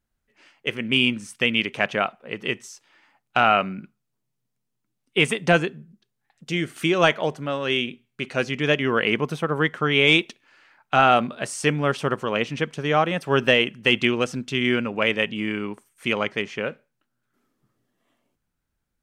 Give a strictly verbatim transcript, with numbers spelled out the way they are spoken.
if it means they need to catch up. It, it's, um, is it, does it, do you feel like ultimately because you do that, you were able to sort of recreate um, a similar sort of relationship to the audience where they, they do listen to you in a way that you feel like they should?